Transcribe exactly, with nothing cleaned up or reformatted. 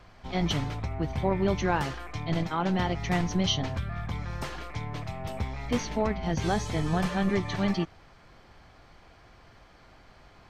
engine, with four-wheel drive, and an automatic transmission. This Ford has less than one hundred twenty